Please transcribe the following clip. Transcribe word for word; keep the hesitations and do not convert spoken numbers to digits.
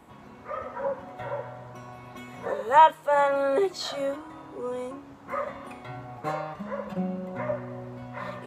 I'd finally let you in.